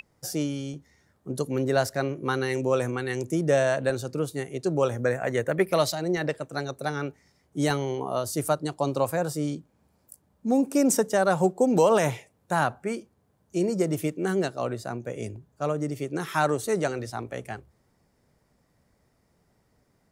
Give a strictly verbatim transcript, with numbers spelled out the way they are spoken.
untuk menjelaskan mana yang boleh, mana yang tidak, dan seterusnya. Itu boleh-boleh aja. Tapi kalau seandainya ada keterangan-keterangan yang uh, sifatnya kontroversi, mungkin secara hukum boleh, tapi ini jadi fitnah nggak kalau disampaikan? Kalau jadi fitnah harusnya jangan disampaikan.